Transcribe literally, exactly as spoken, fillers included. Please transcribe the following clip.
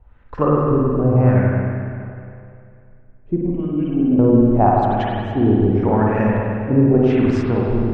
close with my hair. She put on little nose caps which concealed her short head, in which she was still